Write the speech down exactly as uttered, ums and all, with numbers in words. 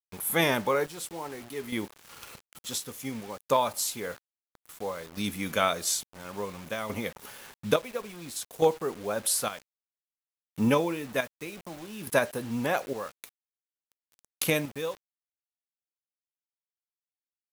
fan, but I just want to give you just a few more thoughts here before I leave you guys. I wrote them down here. W W E's corporate website noted that they believe that the network can build